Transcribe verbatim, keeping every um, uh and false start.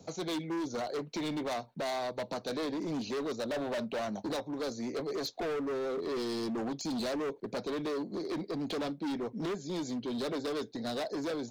sebeyiluza ekuthini ba baphathelele indleko zalabo bantwana ikakhulukazi esikolo lokuthi njalo ephathelele emtholampilo nezinye izinto njalo ziyabe zidingaka eziyabe